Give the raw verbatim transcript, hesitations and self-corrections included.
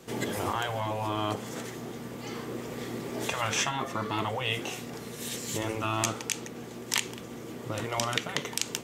And I will uh, give it a shot for about a week and uh, let you know what I think.